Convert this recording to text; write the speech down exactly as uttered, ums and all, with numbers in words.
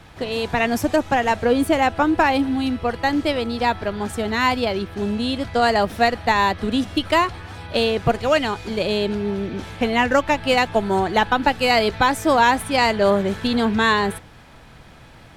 Eh, para nosotros, para la provincia de La Pampa, es muy importante venir a promocionar y a difundir toda la oferta turística, eh, porque bueno, eh, General Roca queda como, La Pampa queda de paso hacia los destinos más